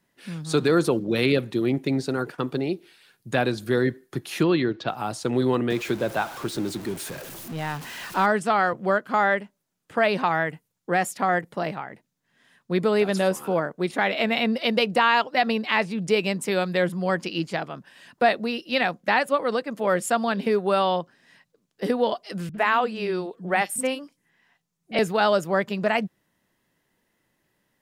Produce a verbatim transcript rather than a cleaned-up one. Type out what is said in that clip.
Mm-hmm. So there is a way of doing things in our company that is very peculiar to us, and we want to make sure that that person is a good fit. Yeah. Ours are work hard, pray hard, rest hard, play hard. We believe That's in those fun. four. We try to, and, and and they dial, I mean, as you dig into them, there's more to each of them. But we, you know, that's what we're looking for, is someone who will, who will value resting as well as working. But I